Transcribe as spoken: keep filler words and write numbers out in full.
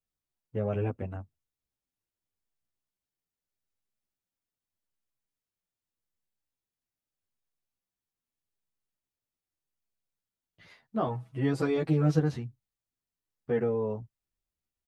Ya vale la pena. No, yo ya sabía que iba a ser así, pero